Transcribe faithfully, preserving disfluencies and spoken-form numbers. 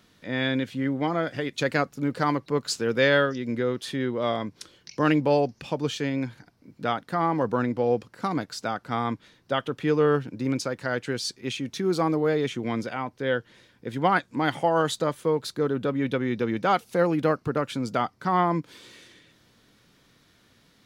And if you want to, hey, check out the new comic books, they're there. You can go to um, burning bulb publishing dot com or burning bulb comics dot com. Doctor Peeler, Demon Psychiatrist, issue two is on the way. Issue one's out there. If you want my horror stuff, folks, go to w w w dot fairly dark productions dot com.